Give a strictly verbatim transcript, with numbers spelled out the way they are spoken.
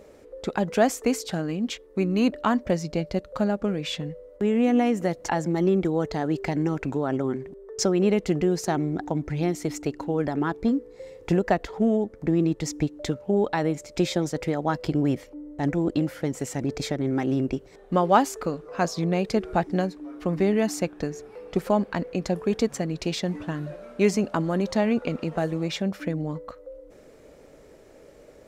To address this challenge, we need unprecedented collaboration. We realized that as Malindi Water, we cannot go alone. So we needed to do some comprehensive stakeholder mapping to look at who do we need to speak to, who are the institutions that we are working with, and who influences sanitation in Malindi. MAWASCO has united partners from various sectors to form an integrated sanitation plan using a monitoring and evaluation framework.